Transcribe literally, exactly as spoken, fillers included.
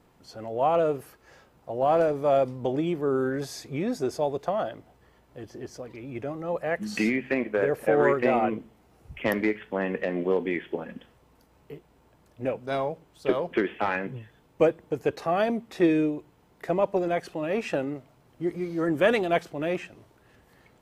And a lot of a lot of uh, believers use this all the time. It's it's like you don't know X. Do you think that everything God. can be explained and will be explained? It, no. No. So through, through science. But but the time to come up with an explanation, you're, you're inventing an explanation.